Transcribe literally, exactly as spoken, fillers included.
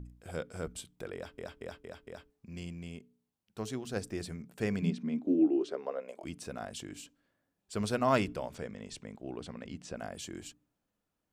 hö, höpsyttelijä. Ja, ja, ja, ja. Niin, niin tosi useasti esim. Feminismiin kuuluu semmoinen niin kuin itsenäisyys. Semmoisen aitoon feminismiin kuuluu semmoinen itsenäisyys.